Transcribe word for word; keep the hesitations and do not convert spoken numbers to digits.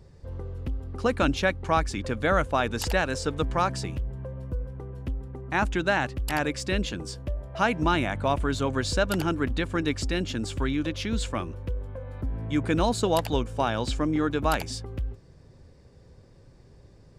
Click on Check Proxy to verify the status of the proxy. After that, add extensions. HideMyac offers over seven hundred different extensions for you to choose from. You can also upload files from your device.